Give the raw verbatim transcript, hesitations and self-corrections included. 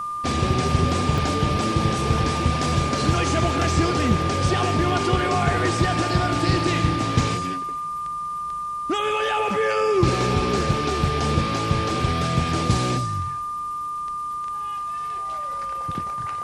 Noi siamo cresciuti, siamo più maturi, voi vi siete divertiti. Non vi vogliamo più!